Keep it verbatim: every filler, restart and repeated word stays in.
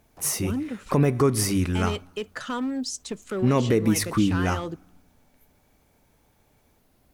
come Godzilla. No baby squilla.